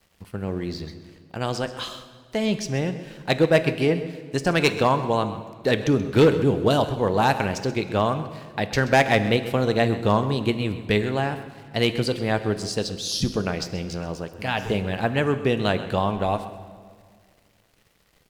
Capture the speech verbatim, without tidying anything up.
for no reason. And I was like, oh, thanks, man. I go back again. This time I get gonged while I'm, I'm doing good. I'm doing well. People are laughing. I still get gonged. I turn back. I make fun of the guy who gonged me and get an even bigger laugh. And then he comes up to me afterwards and said some super nice things. And I was like, God dang, man. I've never been like gonged off